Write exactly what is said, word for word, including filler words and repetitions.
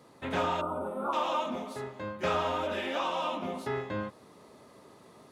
Gadeamus, Gadeamus.